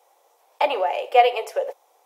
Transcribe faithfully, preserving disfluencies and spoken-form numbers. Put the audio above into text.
Anyway, getting into it.